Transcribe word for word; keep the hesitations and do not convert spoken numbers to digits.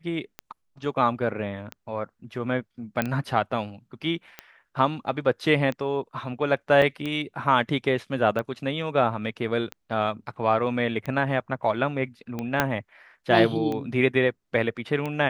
कि जो काम कर रहे हैं और जो मैं बनना चाहता हूँ, क्योंकि हम अभी बच्चे हैं तो हमको लगता है कि हाँ ठीक है, इसमें ज़्यादा कुछ नहीं होगा, हमें केवल अ, अखबारों में लिखना है, अपना कॉलम एक ढूंढना है, चाहे वो हम्म। धीरे धीरे पहले पीछे ढूंढना